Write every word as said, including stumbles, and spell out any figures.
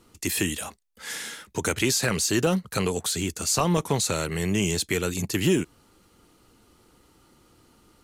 nittiofyra. På Caprice hemsida kan du också hitta samma konsert med en nyinspelad intervju